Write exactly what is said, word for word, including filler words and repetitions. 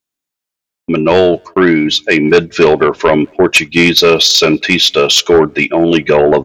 Manoel Cruz, a midfielder from Portuguesa Santista, scored the only goal of